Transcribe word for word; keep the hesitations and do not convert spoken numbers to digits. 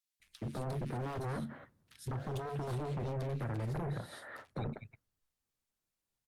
Y todo este agua va a ser muy digerible para la empresa, porque